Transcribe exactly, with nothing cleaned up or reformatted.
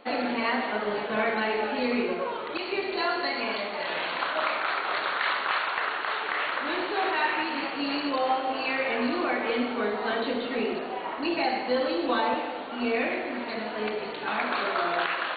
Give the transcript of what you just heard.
Second half of the Starlight series. Give yourself a hand. We're so happy to see you all here, and you are in for such a treat. We have Billy White here, who's going to play the guitar for us.